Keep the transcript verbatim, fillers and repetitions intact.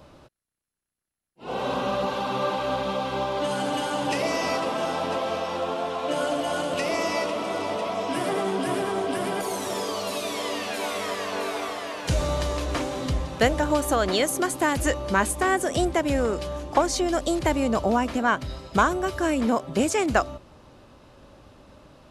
文化放送ニュースマスターズマスターズインタビュー。今週のインタビューのお相手は漫画界のレジェンド